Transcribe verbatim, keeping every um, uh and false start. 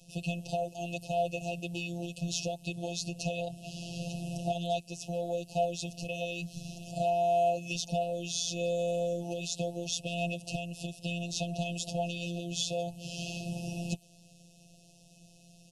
The compound on the car that had to be reconstructed was the tail. Unlike the throwaway cars of today, uh, these cars uh, raced over a span of ten, fifteen, and sometimes twenty years, so